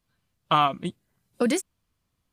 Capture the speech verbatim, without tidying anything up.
Um. Odysseus